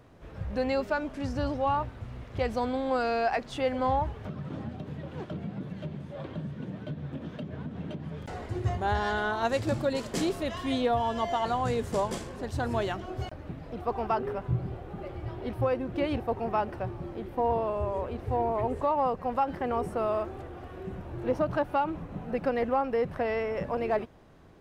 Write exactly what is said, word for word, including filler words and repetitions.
Donner aux femmes plus de droits qu'elles en ont euh, actuellement. Ben, avec le collectif et puis en en parlant et fort, c'est le seul moyen. Il faut convaincre. Il faut éduquer, il faut convaincre. Il faut, il faut encore convaincre nos, les autres femmes de qu'on est loin d'être en égalité.